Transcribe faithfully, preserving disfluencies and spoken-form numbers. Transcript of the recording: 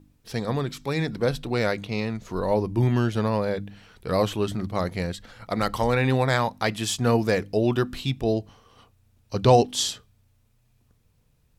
saying, I'm going to explain it the best way I can for all the boomers and all that that also listen to the podcast. I'm not calling anyone out. I just know that older people, adults,